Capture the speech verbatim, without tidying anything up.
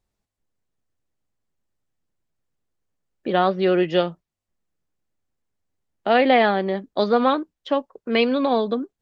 Biraz yorucu. Öyle yani. O zaman çok memnun oldum.